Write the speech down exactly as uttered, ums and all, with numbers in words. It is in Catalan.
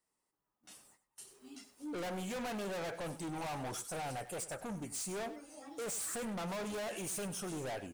La millor manera de continuar mostrant aquesta convicció és fent memòria i sent solidaris.